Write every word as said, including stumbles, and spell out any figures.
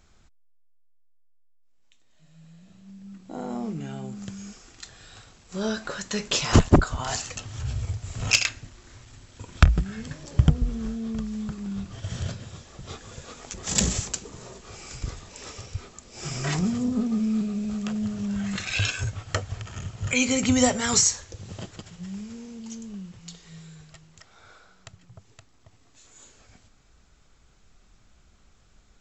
Oh no. Look what the cat caught. Are you gonna give me that mouse?